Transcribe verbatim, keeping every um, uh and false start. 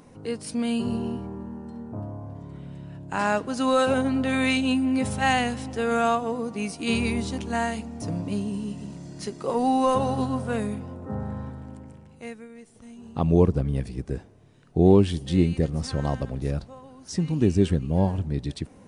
It's me. I was wondering if after all these years you'd like to meet, to go over everything. Amor da minha vida. Hoje, Dia Internacional da Mulher, sinto um desejo enorme de te